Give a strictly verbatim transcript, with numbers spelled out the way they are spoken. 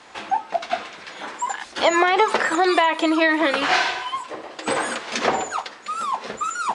It might have come back in here, honey.